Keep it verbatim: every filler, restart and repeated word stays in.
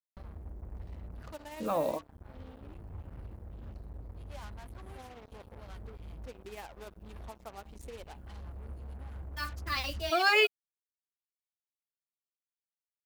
คนแรกหรอเดี๋ยวนะทำไมแบบเจ๋งดีอะแบบมีความสามารถพิเศษอะนักใช้เกม